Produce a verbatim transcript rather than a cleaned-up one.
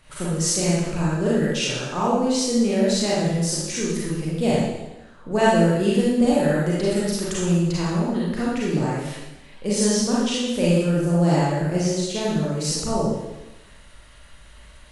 From the standpoint of literature, always the nearest evidence of truth we can get, whether even there the difference between town and country life is as much in favor of the latter as is generally supposed.